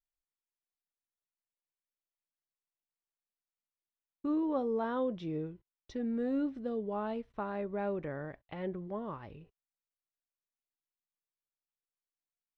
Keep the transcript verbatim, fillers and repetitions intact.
Who allowed you to move the Wi-Fi router and why?